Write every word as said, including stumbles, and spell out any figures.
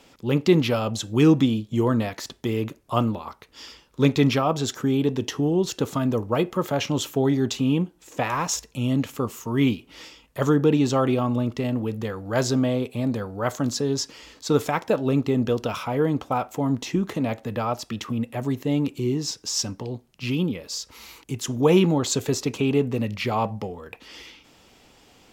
LinkedIn Jobs will be your next big unlock. LinkedIn Jobs has created the tools to find the right professionals for your team fast and for free. Everybody is already on LinkedIn with their resume and their references. So the fact that LinkedIn built a hiring platform to connect the dots between everything is simple genius. It's way more sophisticated than a job board.